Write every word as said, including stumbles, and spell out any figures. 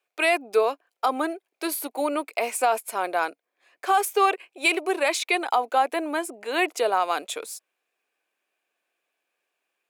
پرٛٮ۪تھ دۄہ امن تہٕ سکوٗنُک احساس ژھانٛڈان، خاص طور ییٚلہ بہٕ رش کٮ۪ن اوقاتن منٛز گٲڑۍ چلاوان چھُس۔